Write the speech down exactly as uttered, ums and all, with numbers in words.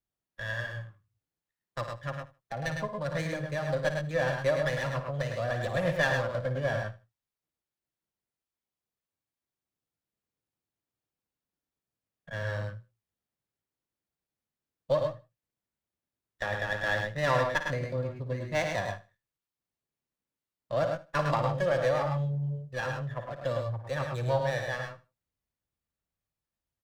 À, học học tận năm phút mà thi luôn kiểu ông tự tin dữ à, kiểu ông này ông học ông này gọi là giỏi hay sao mà tự tin dữ à. À, ủa, trời trời trời thế thôi tắt đi tôi tôi đi khác à. Ủa ông bận tức là kiểu ông là ông học ở trường học kiểu học nhiều môn hay là sao?